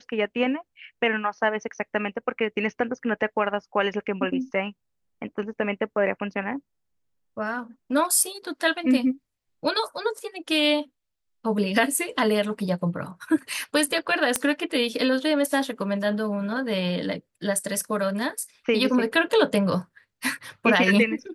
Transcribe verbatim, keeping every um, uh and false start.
que ya tiene, pero no sabes exactamente porque tienes tantos que no te acuerdas cuál es el que Ujú. envolviste ahí. Entonces también te podría funcionar. Wow. No, sí, totalmente. Ujú. Uno, uno tiene que obligarse a leer lo que ya compró. Pues te acuerdas, creo que te dije, el otro día me estabas recomendando uno de la- las tres coronas y Sí, yo sí, como de, sí. creo que lo tengo por Y si lo ahí. tienes.